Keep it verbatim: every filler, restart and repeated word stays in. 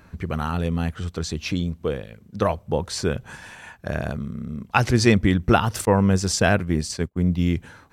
più banale, Microsoft trecentosessantacinque, Dropbox. Um, altri esempi, il Platform as a Service, quindi